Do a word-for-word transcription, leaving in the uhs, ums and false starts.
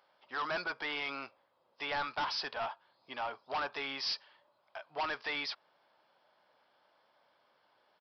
You remember being the ambassador, you know, one of these, one of these